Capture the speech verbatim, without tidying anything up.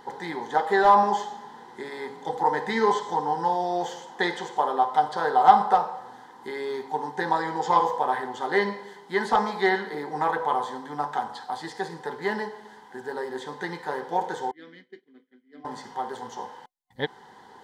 Ya quedamos eh, comprometidos con unos techos para la cancha de la Danta, eh, con un tema de unos aros para Jerusalén y en San Miguel eh, una reparación de una cancha. Así es que se interviene desde la Dirección Técnica de Deportes, obviamente con la Alcaldía Municipal de Sonsón.